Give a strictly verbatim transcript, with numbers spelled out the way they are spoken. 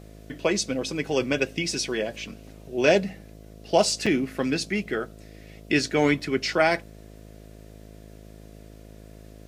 replacement, or something called a metathesis reaction. Lead plus two from this beaker is going to attract